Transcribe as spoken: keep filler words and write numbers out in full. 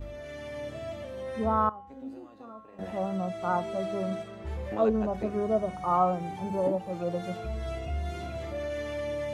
Yeah, killing those fast taking aiming at the root of it all and, and doing it at the root of it.